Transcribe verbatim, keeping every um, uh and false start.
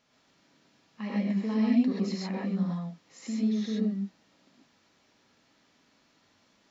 I am flying to Israel now. See you soon.